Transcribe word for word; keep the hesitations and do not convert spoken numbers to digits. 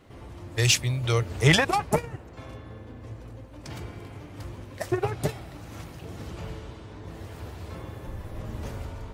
beş bin dört elli dört bin. elli dört bin.